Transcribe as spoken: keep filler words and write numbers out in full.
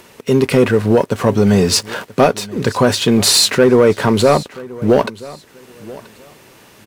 indicator of what the problem is. But the question straight away comes up, what